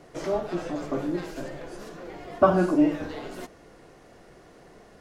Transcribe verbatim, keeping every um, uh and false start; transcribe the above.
qui sont produites par le groupe.